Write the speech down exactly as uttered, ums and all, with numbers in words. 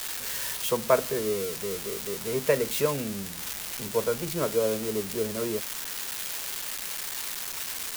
son parte de, de, de, de esta elección importantísima que va a venir el veintidós de noviembre.